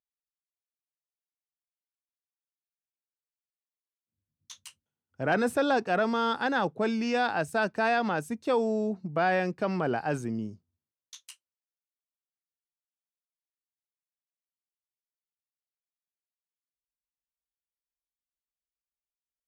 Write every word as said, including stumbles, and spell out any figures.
Ranar Sallah ƙarama ana kwalliya a sa kaya masu kyau bayan kammala azumi.